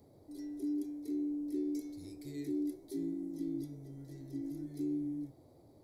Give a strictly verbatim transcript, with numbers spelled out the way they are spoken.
Take it to